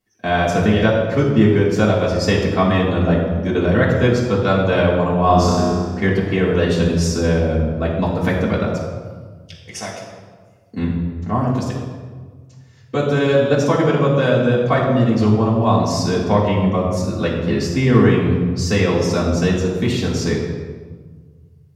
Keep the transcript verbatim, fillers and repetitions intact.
Uh, so I think that could be a good setup, as you say, to come in and like do the directives, but then the one-on-one peer-to-peer relation is uh, like not affected by that. Exactly. Mm. Oh, interesting. But uh, let's talk a bit about the, the pipe meetings or one-on-ones, uh, talking about like uh, steering sales and sales efficiency.